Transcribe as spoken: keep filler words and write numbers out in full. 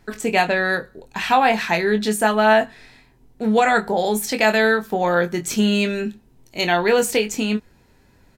together, how I hired Gisela, what our goals together for the team, in our real estate team.